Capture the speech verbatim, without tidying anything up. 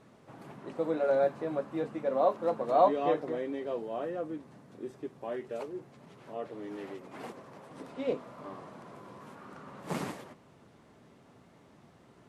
इसको कोई लड़ाई अच्छे मस्ती वस्ती करवाओ, थोड़ा भगाओ। आठ महीने का हुआ है अभी, इसकी फाइट है अभी आठ महीने की इसकी।